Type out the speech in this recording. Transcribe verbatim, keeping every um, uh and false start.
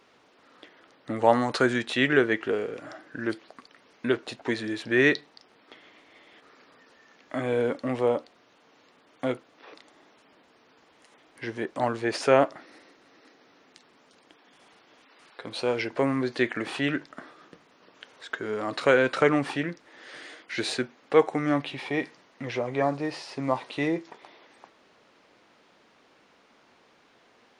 Donc vraiment très utile avec le, le, le petite prise U S B. Euh, on va... Hop. Je vais enlever ça. Comme ça, je vais pas m'embêter avec le fil. Parce que un très très long fil. Je sais pas combien qu'il fait. Mais je vais regarder si c'est marqué.